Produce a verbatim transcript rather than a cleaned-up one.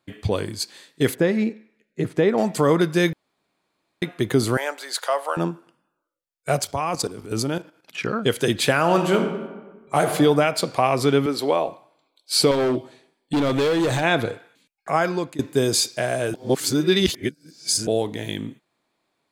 plays. If they if they don't throw to Diggs because Ramsey's covering them, that's positive, isn't it? Sure. If they challenge him, I feel that's a positive as well. So, you know, there you have it. I look at this as a ball game.